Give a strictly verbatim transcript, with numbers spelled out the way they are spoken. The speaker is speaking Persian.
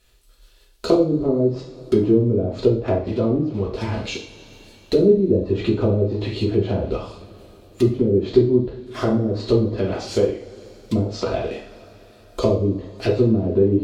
کاروین کاغذ به جرم رفتار تهدیدآمیز متهم شد. دانه دیدتش که کاغذی تو کیفش انداخت. روش نوشته بود همه از تو متنفری، مسخره. کاروین از اون مردایی